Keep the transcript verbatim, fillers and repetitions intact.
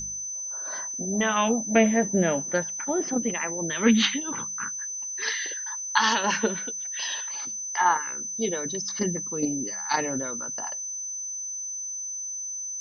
No, my head, no. That's probably something I will never do. Uh, uh, you know, just physically, I don't know about that.